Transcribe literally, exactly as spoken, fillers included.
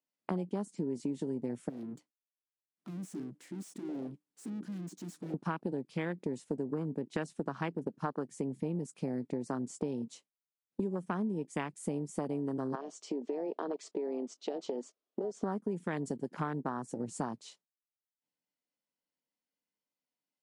and a guest who is usually their friend. Also, true story, some clowns just want popular characters for the win, but just for the hype of the public sing famous characters on stage. You will find the exact same setting than the last two very unexperienced judges, most likely friends of the con boss or such.